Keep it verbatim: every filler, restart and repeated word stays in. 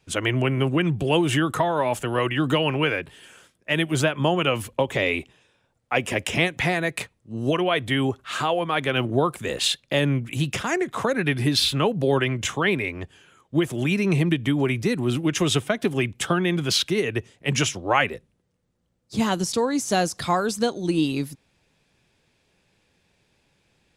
I mean, when the wind blows your car off the road, you're going with it. And it was that moment of, okay, I, I can't panic. What do I do? How am I going to work this? And he kind of credited his snowboarding training with leading him to do what he did, was which was effectively turn into the skid and just ride it. Yeah, the story says cars that leave